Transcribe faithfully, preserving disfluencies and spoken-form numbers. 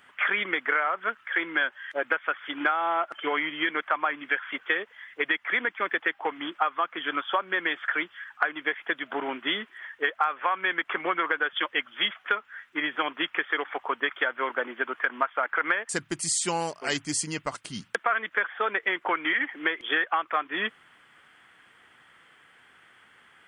crimes graves, crimes d'assassinat qui ont eu lieu notamment à l'université et des crimes qui ont été commis avant que je ne sois même inscrit à l'université du Burundi et avant même que mon organisation existe. Ils ont dit que c'est le Focodé qui avait organisé de tels massacres. Mais cette pétition a été signée par qui? Par une personne inconnue, mais j'ai entendu